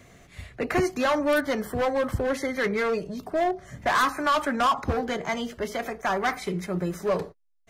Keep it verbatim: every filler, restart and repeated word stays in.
Because downwards and forward forces are nearly equal, the astronauts are not pulled in any specific direction, so they float.